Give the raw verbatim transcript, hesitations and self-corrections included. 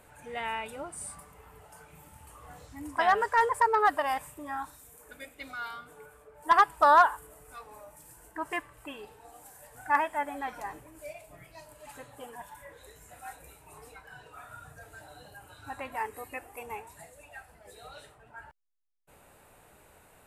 Layos. Kaya magkano sa mga dress nyo? two fifty, ma'am. Lahat po? Oo. two fifty. Kahit alin na dyan. fifty na. Pati dyan, two fifty na eh.